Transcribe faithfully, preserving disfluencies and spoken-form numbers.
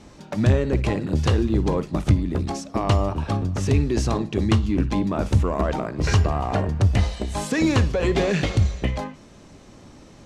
Man, I cannot tell you what my feelings are. Sing the song to me, you'll be my Fräulein star. Sing it, baby!